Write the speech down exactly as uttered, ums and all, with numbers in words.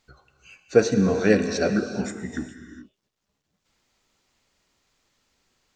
Facilement réalisable en studio.